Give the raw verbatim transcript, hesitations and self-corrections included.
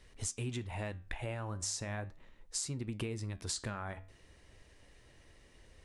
His aged head, pale and sad, seemed to be gazing at the sky.